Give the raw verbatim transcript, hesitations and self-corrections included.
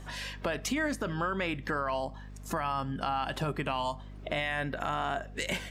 But Tear is the mermaid girl from uh, a Tokyo Doll, and uh,